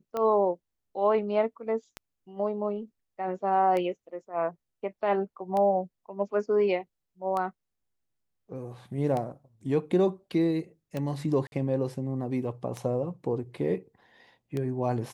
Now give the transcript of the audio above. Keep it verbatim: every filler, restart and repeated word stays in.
Todo hoy miércoles muy, muy cansada y estresada. ¿Qué tal? ¿Cómo, cómo fue su día? ¿Cómo va? Uf, mira, yo creo que hemos sido gemelos en una vida pasada porque yo igual